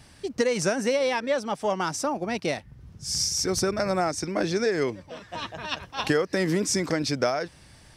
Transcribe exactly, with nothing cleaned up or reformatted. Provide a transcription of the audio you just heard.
E três anos, e é a mesma formação? Como é que é? Se você não era nascido, imagina eu. Porque eu tenho vinte e cinco anos de idade.